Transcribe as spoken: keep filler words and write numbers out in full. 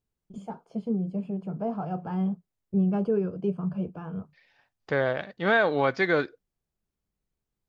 你想，其实你就是准备好要搬，你应该就有地方可以搬了。对，因为我这个